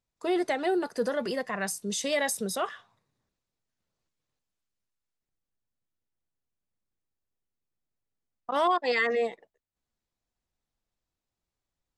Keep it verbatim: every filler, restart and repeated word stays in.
كل اللي تعمله انك تدرب ايدك على الرسم، مش هي رسم صح؟ اه يعني